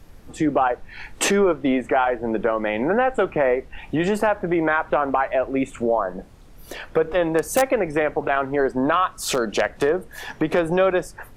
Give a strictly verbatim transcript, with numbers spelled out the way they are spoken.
to by two of these guys in the domain, and that's okay. You just have to be mapped on by at least one. But then the second example down here is not surjective, because notice